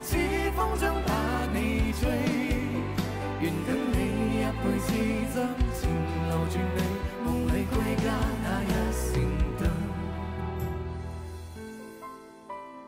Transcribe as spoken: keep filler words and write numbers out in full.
似風將把你追，願等你一輩子將前路轉你，夢裏歸家那一線燈。